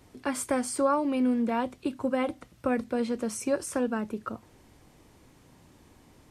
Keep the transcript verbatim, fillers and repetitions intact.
Està suaument ondat i cobert per vegetació selvàtica.